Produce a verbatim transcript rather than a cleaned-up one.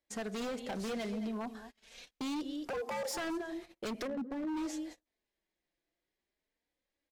ser diez también el mínimo, y concursan en todo el país